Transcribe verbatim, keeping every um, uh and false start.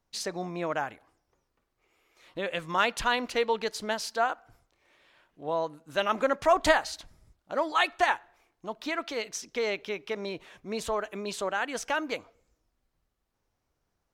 según mi horario. If my timetable gets messed up, well, then I'm going to protest. I don't like that. No quiero que, que, que, que mi, mis, hor- mis horarios cambien.